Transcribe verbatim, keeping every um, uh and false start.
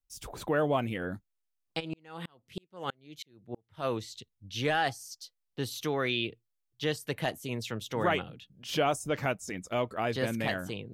square one here. And you know how people on YouTube will post just the story, just the cutscenes from story right. mode. Just the cutscenes. Oh, I've just been there. Cutscenes.